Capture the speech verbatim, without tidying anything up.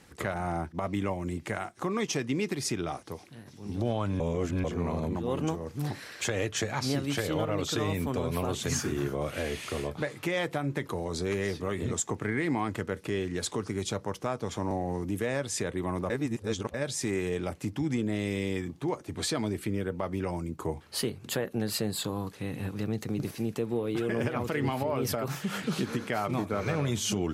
babilonica. Con noi c'è Dimitri Sillato. Eh, buongiorno. Buongiorno. Buongiorno. Buongiorno. C'è, c'è, ah sì, c'è, ora lo sento, non lo sentivo, eccolo. Beh, che è tante cose, sì. Poi lo scopriremo anche perché gli ascolti che ci ha portato sono diversi, arrivano da diversi e l'attitudine tua, ti possiamo definire babilonico? Sì, cioè nel senso che ovviamente mi definite voi, io non è la prima volta che ti capita. No, non è un insulto.